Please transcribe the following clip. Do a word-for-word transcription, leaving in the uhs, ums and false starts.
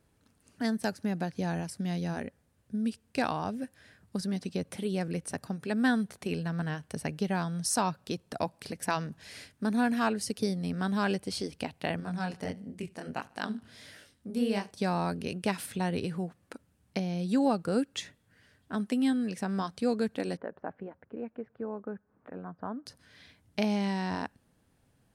En sak som jag har börjat göra, som jag gör mycket av och som jag tycker är ett trevligt så här, komplement till när man äter så här, grönsakigt och liksom, man har en halv zucchini, man har lite kikärtor, man har lite ditten datten. Det är att jag gafflar ihop eh, yoghurt, antingen liksom matyoghurt eller typ så här, fet grekisk yoghurt eller något sånt. Eh,